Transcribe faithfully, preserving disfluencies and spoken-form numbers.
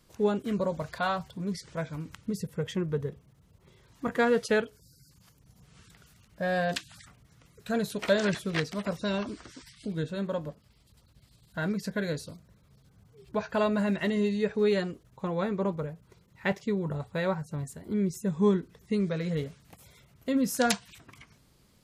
kuwan improper ka to mixed fraction mixed fraction bedel marka hada jeer ee kan isu qayb sugayso marka tan u geeso improper ah mixed ka dhigayso wax kala ma macnaheedu wax weeyaan kon waa improper xadkii uu dhaafay waxa sameeyay imise whole thing baa laga helaya imise